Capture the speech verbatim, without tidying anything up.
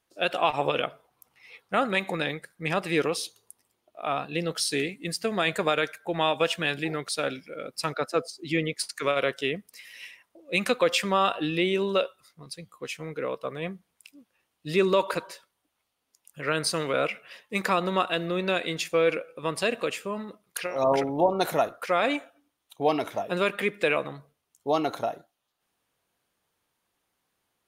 это ահավորա։ Նրան մենք ունենք մի հատ վիրուս Linux-ի, ինձ թվում է ինքը վարակում է ոչ միայն Linux, այլ ցանկացած Unix կվարակի։ Ինքը կոչվում է lil, ոնց են կոչվում գրոտանի, lilocket ransomware։ Ինքը անում է այն նույնը, ինչ որ ոնց էր կոչվում WannaCry։ Cry? WannaCry։ Ընդ որ կրիպտ էր անում։ WannaCry։